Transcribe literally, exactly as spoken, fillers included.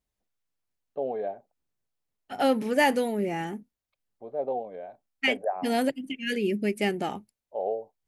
动物园？呃，不在动物园，不在动物园，在在家。可能在家里会见到。哦，